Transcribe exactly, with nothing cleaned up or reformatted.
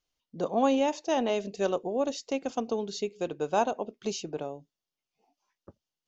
De oanjefte en eventuele oare stikken fan it ûndersyk wurde bewarre op it plysjeburo.